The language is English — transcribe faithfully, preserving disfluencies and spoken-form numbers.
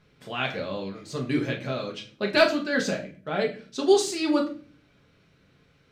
Flacco, some new head coach. Like, that's what they're saying, right? So we'll see what